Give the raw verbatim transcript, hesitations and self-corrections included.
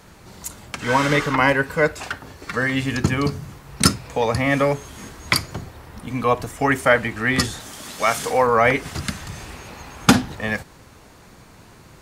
If you want to make a miter cut, very easy to do. Pull the handle. You can go up to forty-five degrees, left or right. And if